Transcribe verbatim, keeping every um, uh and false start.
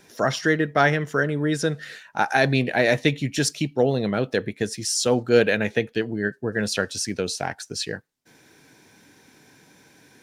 frustrated by him for any reason. I, I mean, I, I think you just keep rolling him out there because he's so good. And I think that we're, we're going to start to see those sacks this year.